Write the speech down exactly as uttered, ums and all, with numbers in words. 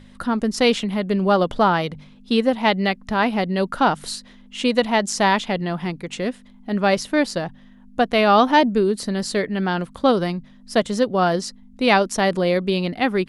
Compensation had been well applied. He that had necktie had no cuffs, she that had sash had no handkerchief, and vice versa. But they all had boots and a certain amount of clothing, such as it was, the outside layer being in every